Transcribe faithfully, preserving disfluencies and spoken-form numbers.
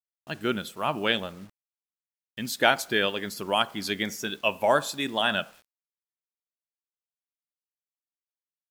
My goodness, Rob Whalen in Scottsdale against the Rockies against a varsity lineup.